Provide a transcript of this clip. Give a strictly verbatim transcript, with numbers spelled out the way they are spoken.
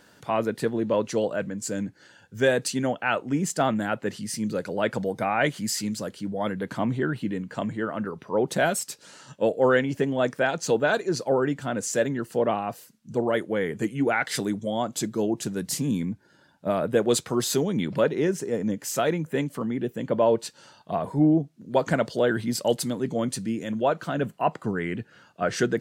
positively about Joel Edmondson, that, you know, at least on that, that he seems like a likable guy. He seems like he wanted to come here. He didn't come here under protest or, or anything like that. So that is already kind of setting your foot off the right way, that you actually want to go to the team uh, that was pursuing you. But it is an exciting thing for me to think about uh, who, what kind of player he's ultimately going to be and what kind of upgrade uh, should the